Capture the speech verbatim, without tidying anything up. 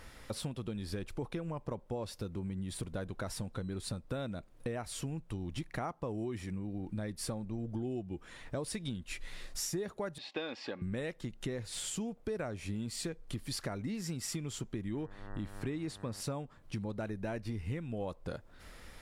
Assunto, Donizete, porque uma proposta do ministro da Educação, Camilo Santana, é assunto de capa hoje no, na edição do O Globo. É o seguinte: cerco à distância, M E C quer superagência que fiscalize ensino superior e freie expansão de modalidade remota.